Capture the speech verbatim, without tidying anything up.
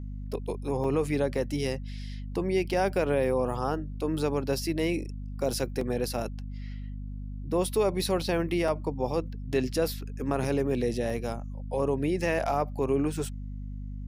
तो, तो, तो होलोफिरा कहती है तुम ये क्या कर रहे हो ओरहान, तुम ज़बरदस्ती नहीं कर सकते मेरे साथ। दोस्तों एपिसोड सत्तर आपको बहुत दिलचस्प मरहले में ले जाएगा और उम्मीद है आपको रुलुस